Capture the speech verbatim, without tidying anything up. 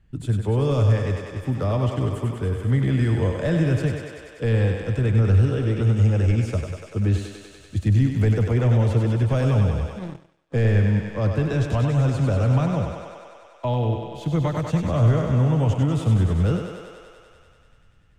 til både at have et, et fuldt arbejdsliv, et fuldt uh, familieliv og alle de der ting. Uh, og det er ikke noget, der hedder i virkeligheden, hænger det hele sammen. Så hvis, hvis dit liv vælter på et område, så vælter det på alle områder. Mm. Uh, og den der strømning har ligesom været der i mange år. Og så kunne jeg bare godt tænke mig at høre med nogle af vores lyttere, som lytter med.